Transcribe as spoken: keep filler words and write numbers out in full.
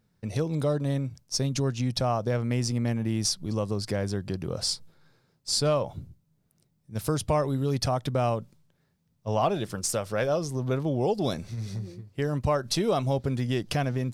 in Hilton Garden Inn, Saint George, Utah. They have amazing amenities. We love those guys. They're good to us. So in the first part, we really talked about a lot of different stuff, right? That was a little bit of a whirlwind. Here in part two, I'm hoping to get kind of in